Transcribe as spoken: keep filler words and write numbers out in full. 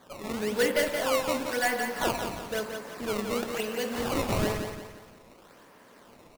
Noble test also because I don't have the noble thing with me.